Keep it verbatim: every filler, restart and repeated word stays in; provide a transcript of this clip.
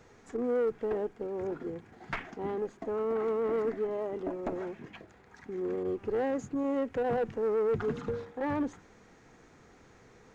Nie tobie ten stoję lub nie kresnie tobie ten